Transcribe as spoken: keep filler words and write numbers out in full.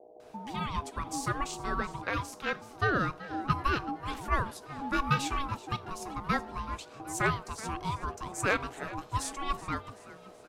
Periods when summer snow and ice can thaw, and then refroze. By measuring the thickness of the melt layers, scientists are able to examine how the history of melt